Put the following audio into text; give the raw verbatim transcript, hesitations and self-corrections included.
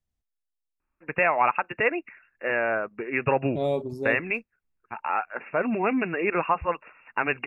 بتاعه على حد تاني آه يضربوه. اه بالظبط. فاهمني؟ فالمهم ان ايه اللي حصل؟ قامت